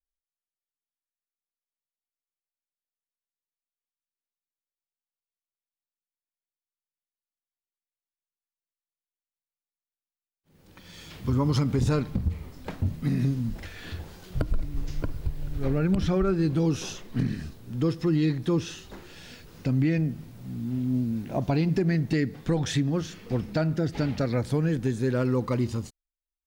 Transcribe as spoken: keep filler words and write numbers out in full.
Pues vamos a empezar. Hablaremos ahora de dos, dos proyectos también mmm, aparentemente próximos por tantas, tantas razones, desde la localización